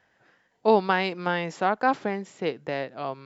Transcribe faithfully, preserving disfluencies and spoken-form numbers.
Oh, my my Sarka friend said that um